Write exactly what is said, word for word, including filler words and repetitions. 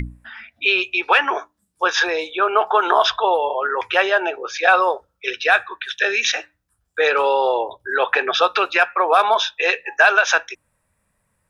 Y, y bueno, pues eh, yo no conozco lo que haya negociado el Yaco que usted dice, pero lo que nosotros ya probamos eh, da la satisfacción